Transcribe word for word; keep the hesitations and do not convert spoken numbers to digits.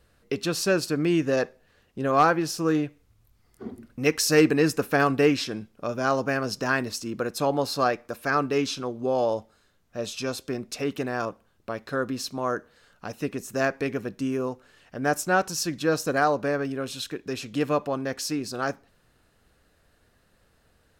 it just says to me that, you know, obviously Nick Saban is the foundation of Alabama's dynasty, but it's almost like the foundational wall has just been taken out by Kirby Smart. I think it's that big of a deal. And that's not to suggest that Alabama, you know, is just they should give up on next season. I